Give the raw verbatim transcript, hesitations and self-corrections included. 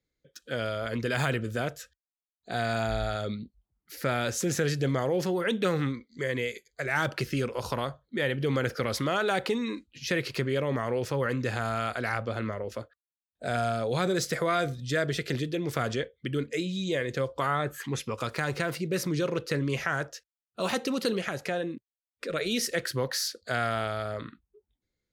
عند الأهالي بالذات. فالسلسلة جدا معروفة وعندهم يعني ألعاب كثير أخرى يعني بدون ما نذكر أسماء، لكن شركة كبيرة ومعروفة وعندها ألعابها المعروفة. وهذا الاستحواذ جاء بشكل جدا مفاجئ بدون أي يعني توقعات مسبقة. كان كان في بس مجرد تلميحات أو حتى مو تلميحات. كان رئيس إكس بوكس